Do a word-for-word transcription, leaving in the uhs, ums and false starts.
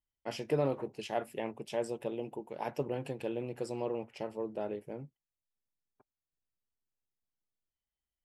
عشان كده انا كنتش عارف يعني، ما كنتش عايز اكلمكم، حتى ابراهيم كان كلمني كذا مره ما كنتش عارف ارد عليه، فاهم.